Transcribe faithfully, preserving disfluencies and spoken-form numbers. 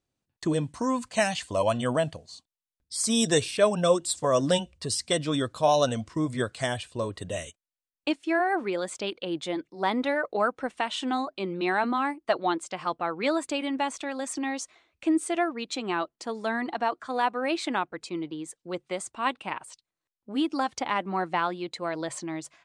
to improve cash flow on your rentals. See the show notes for a link to schedule your call and improve your cash flow today. If you're a real estate agent, lender, or professional in Miramar that wants to help our real estate investor listeners, consider reaching out to learn about collaboration opportunities with this podcast. We'd love to add more value to our listeners